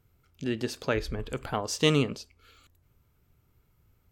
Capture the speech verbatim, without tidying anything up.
the displacement of Palestinians.